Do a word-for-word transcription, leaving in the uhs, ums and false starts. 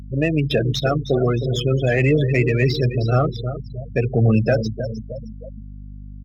també mitjançant polaritzacions aèries gairebé excepcionals per comunitats.